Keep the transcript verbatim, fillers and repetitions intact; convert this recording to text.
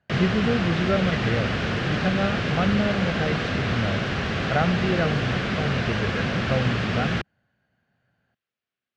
जिगुजौ गुजिबा मायथाइयाव बिथाङा मान्नार मेथाइ स्टेशनआव रामजी रावनि फावनि गेजेरजों गावनि बिबान